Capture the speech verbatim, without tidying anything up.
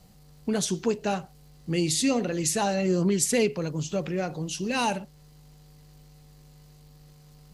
una supuesta medición realizada en el año dos mil seis por la consultora privada Consular.